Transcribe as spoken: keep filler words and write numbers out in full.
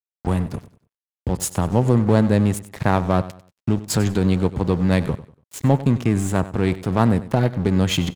błędów. Podstawowym błędem jest krawat lub coś do niego podobnego. Smoking jest zaprojektowany tak, by nosić